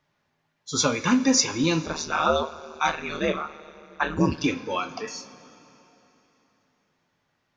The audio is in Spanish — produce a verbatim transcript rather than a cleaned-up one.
Sus habitantes se habían trasladado a Río Deva algún tiempo antes.